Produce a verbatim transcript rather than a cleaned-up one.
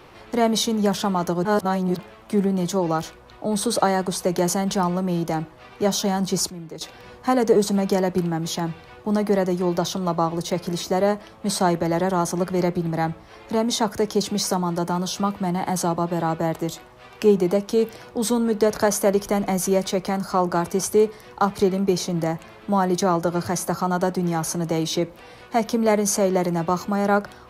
Rəmişin yaşamadığı gülü necə olar? Onsuz ayaq üstə gəzən canlı meyidəm, yaşayan cismimdir. Hələ də özümə gələ bilməmişəm. Buna görə də yoldaşımla bağlı çəkilişlərə, müsahibələrə razılıq verə bilmirəm. Rəmiş haqda keçmiş zamanda danışmaq mənə əzaba bərabərdir. Qeyd edək ki, uzun müddət xəstəlikdən əziyyət çəkən xalq artisti aprelin beşində müalicə aldığı xəstəxanada dünyasını dəyişib. Həkimlərin səylərinə baxmayaraq,